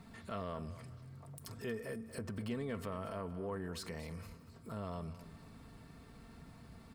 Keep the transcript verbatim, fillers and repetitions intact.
Um, it, at, at the beginning of a, a Warriors game, um,